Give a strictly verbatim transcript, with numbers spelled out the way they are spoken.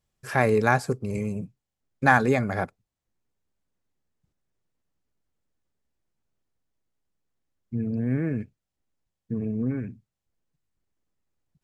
ใครล่าสุดนี้นานหรือยังนะครับอืมอืม